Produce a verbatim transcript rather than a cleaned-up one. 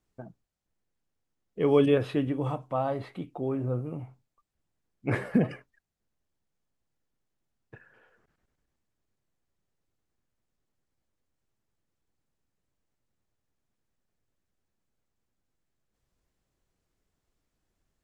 Eu olhei assim e digo, rapaz, que coisa, viu?